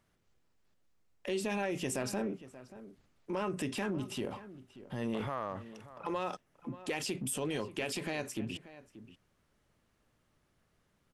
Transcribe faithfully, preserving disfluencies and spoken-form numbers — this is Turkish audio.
Ejderhayı kesersem mantıken bitiyor. Hani ha. Ama gerçek bir sonu yok. Gerçek hayat gibi.